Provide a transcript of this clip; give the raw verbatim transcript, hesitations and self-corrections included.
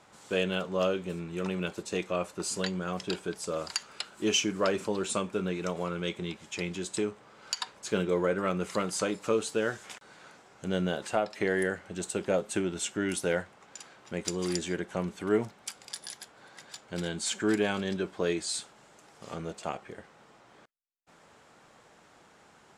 bayonet lug, and you don't even have to take off the sling mount if it's a issued rifle or something that you don't want to make any changes to. It's going to go right around the front sight post there. And then that top carrier, I just took out two of the screws there, make it a little easier to come through, and then screw down into place on the top here.